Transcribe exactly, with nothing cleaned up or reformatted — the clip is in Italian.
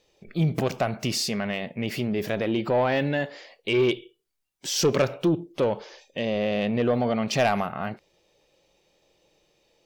importantissima nei, nei film dei fratelli Coen, e soprattutto eh, nell'Uomo che non c'era, ma anche